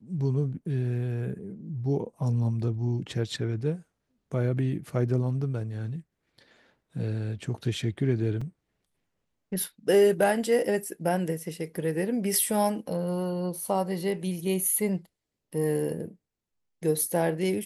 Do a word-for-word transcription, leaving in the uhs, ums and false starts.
bunu e, bu anlamda, bu çerçevede baya bir faydalandım ben yani. E, çok teşekkür ederim. Yusuf, e, bence evet ben de teşekkür ederim. Biz şu an e, sadece Bill Gates'in e, gösterdiği